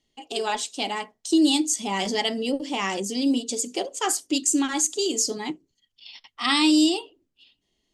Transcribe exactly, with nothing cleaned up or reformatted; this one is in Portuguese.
Eu acho que era quinhentos reais ou era mil reais o limite, assim, porque eu não faço Pix mais que isso, né? Aí